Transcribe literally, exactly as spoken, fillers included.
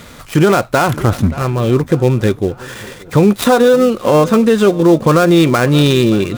줄여놨다. 그렇습니다. 아마 이렇게 보면 되고, 경찰은 어, 상대적으로 권한이 많이